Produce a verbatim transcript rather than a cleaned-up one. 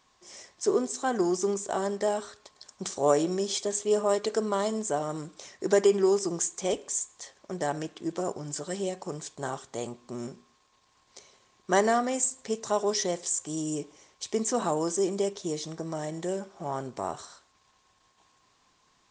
zu unserer Losungsandacht und freue mich, dass wir heute gemeinsam über den Losungstext und damit über unsere Herkunft nachdenken. Mein Name ist Petra Roschewski, ich bin zu Hause in der Kirchengemeinde Hornbach.